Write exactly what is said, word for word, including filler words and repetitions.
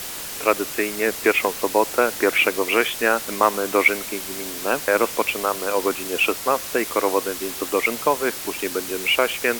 Tradycyjnie pierwszą sobotę, pierwszego września, mamy dożynki gminne. Rozpoczynamy o godzinie szesnastej, korowodem wieńców dożynkowych, później będzie msza święta.